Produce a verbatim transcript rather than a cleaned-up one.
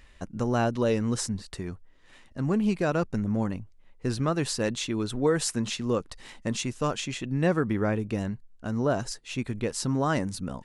The lad lay and listened to, and when he got up in the morning, his mother said she was worse than she looked, and she thought she should never be right again unless she could get some lion's milk.